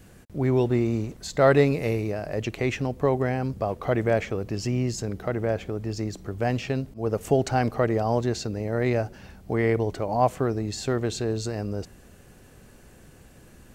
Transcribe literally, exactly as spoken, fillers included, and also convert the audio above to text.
We will be starting a uh, educational program about cardiovascular disease and cardiovascular disease prevention. With a full-time cardiologist in the area, we're able to offer these services, and the